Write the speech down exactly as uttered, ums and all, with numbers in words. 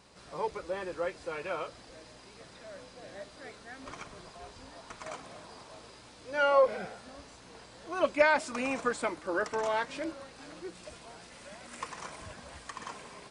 I hope it landed right side up. No, a little gasoline for some peripheral action.